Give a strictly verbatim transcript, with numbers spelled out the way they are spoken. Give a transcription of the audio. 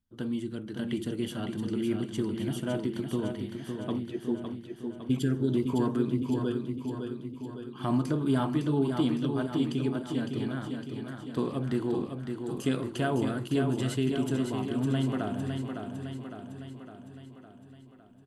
बदतमीजी कर देता टीचर के साथ, मतलब ये बच्चे होते हैं ना शरारती तत्व होते हैं। अब देखो अब टीचर को देखो, अब देखो हाँ मतलब यहाँ पे तो होते हैं, मतलब हर तरीके के बच्चे आते हैं ना। तो अब देखो अब देखो क्या क्या हुआ कि अब जैसे टीचर ऑनलाइन पढ़ा रहा है